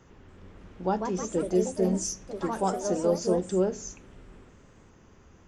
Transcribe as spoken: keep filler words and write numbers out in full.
What is the distance to Fort Siloso Tours?